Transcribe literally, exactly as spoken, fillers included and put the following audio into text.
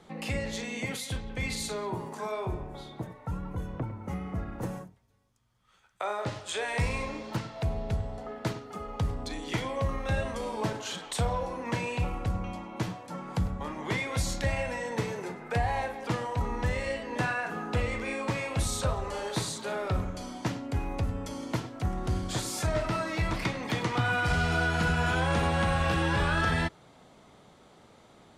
Kids, you used to be so close. Uh, Jane, do you remember what you told me when we were standing in the bathroom midnight? Baby, we were so messed up. She said, well, you can be mine.